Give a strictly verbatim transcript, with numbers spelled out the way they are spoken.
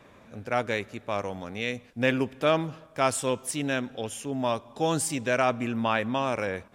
întreaga echipă a României. Ne luptăm ca să obținem o sumă considerabil mai mare